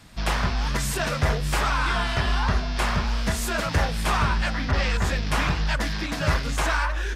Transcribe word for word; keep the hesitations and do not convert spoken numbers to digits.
Set them on fire. Set them on fire. Every man's in beat, everything on the side.